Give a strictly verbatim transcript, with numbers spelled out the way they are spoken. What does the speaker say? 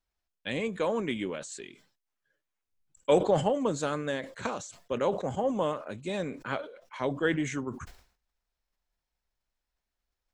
They ain't going to U S C. Oklahoma's on that cusp, but Oklahoma, again, how, how great is your recruitment?